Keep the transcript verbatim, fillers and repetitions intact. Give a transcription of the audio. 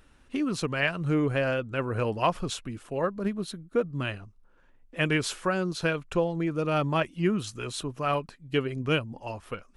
He was a man who had never held office before, but he was a good man, and his friends have told me that I might use this without giving them offense.